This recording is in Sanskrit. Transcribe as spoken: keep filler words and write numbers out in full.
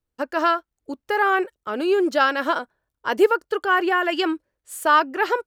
ग्राहकः उत्तरान् अनुयुञ्जानः अधिवक्तृकार्यालयं साग्रहं